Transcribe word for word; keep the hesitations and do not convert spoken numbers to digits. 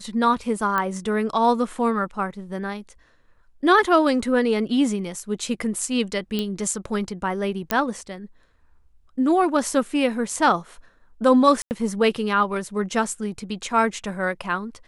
not his eyes during all the former part of the night, not owing to any uneasiness which he conceived at being disappointed by Lady Bellaston, nor was Sophia herself, though most of his waking hours were justly to be charged to her account,